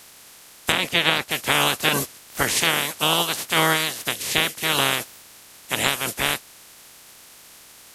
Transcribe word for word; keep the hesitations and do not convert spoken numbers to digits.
Thank you, Doctor Tarleton, for sharing all the stories that shaped your life and have impacted